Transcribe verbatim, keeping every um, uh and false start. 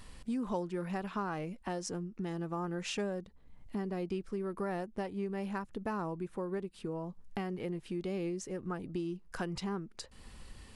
You hold your head high, as a man of honor should, and I deeply regret that you may have to bow before ridicule, and in a few days it might be contempt.